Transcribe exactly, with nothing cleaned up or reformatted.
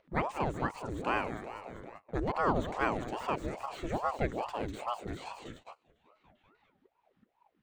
Winfield reached the fire, and the door was closed. She was also